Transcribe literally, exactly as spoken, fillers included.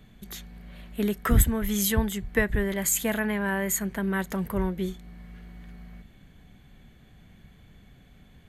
et les cosmovisions du peuple de la Sierra Nevada de Santa Marta en Colombie.